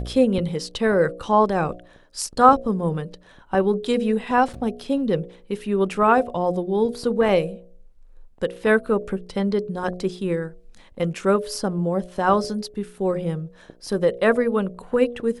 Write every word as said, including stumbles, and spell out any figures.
king in his terror called out, "Stop a moment! I will give you half my kingdom if you will drive all the wolves away." But Ferko pretended not to hear, and drove some more thousands before him, so that everyone quaked with